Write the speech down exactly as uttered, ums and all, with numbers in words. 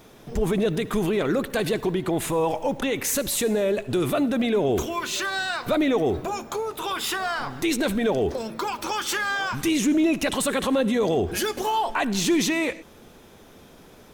Pour venir découvrir l'Octavia Combi Confort au prix exceptionnel de vingt-deux mille euros. Trop cher! vingt mille euros. Beaucoup trop cher! dix-neuf mille euros. Encore trop cher! dix-huit mille quatre cent quatre-vingt-dix euros. Je prends! Adjugé